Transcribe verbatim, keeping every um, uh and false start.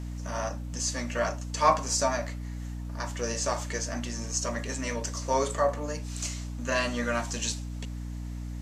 uh, the sphincter at the top of the stomach, after the esophagus empties into the stomach, isn't able to close properly, then you're going to have to just